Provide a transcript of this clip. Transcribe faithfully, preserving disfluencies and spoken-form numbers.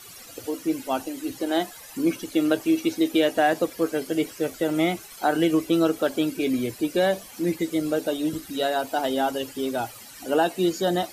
बहुत ही important question है। Mixed chamber use किस लिए किया जाता है, तो प्रोटेक्टेड स्ट्रक्चर में अर्ली रूटिंग और कटिंग के लिए, ठीक है, मिक्स्ड चेम्बर का यूज किया जाता है, याद रखिएगा। अगला क्वेश्चन है